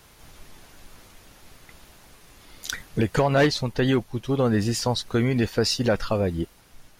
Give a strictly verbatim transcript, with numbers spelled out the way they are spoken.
Les cornailles sont taillées au couteau dans des essences communes et faciles à travailler.